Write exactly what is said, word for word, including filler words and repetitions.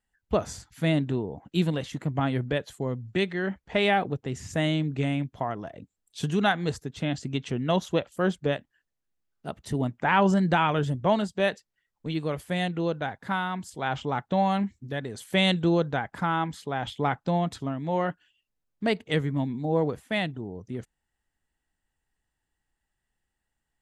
Plus, FanDuel even lets you combine your bets for a bigger payout with a same game parlay. So do not miss the chance to get your no-sweat first bet up to one thousand dollars in bonus bets when you go to FanDuel.com slash locked on. That is FanDuel.com slash locked on to learn more. Make every moment more with FanDuel. The